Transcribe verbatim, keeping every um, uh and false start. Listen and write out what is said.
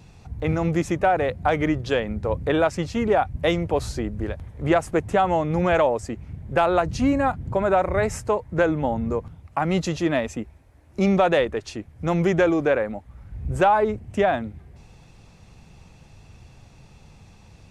e non visitare Agrigento e la Sicilia è impossibile. Vi aspettiamo numerosi, dalla Cina come dal resto del mondo. Amici cinesi, invadeteci, non vi deluderemo. Zai Tian!